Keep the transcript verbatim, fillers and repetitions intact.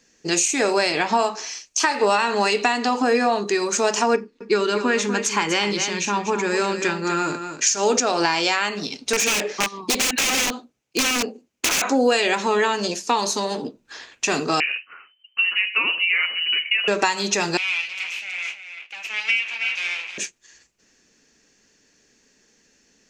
你的穴位，然后泰国按摩一般都会用，比如说它会有的会什么踩在你身上，或者用整个手肘来压你，就是一般都用大部位，然后让你放松整个，就把你整个